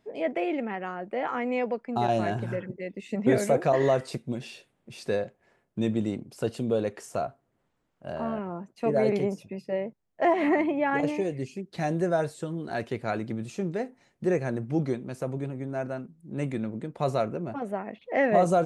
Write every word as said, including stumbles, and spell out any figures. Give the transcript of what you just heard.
Ya değilim herhalde. Aynaya bakınca fark Aynen. ederim diye Böyle düşünüyorum. sakallar çıkmış. İşte ne bileyim saçın böyle kısa. Ee, Aa, bir çok ilginç erkeksin. bir şey. Ya Yani şöyle düşün, kendi versiyonun erkek hali gibi düşün ve direkt hani bugün, mesela bugün günlerden ne günü bugün? Pazar değil mi? pazar. Evet. Pazar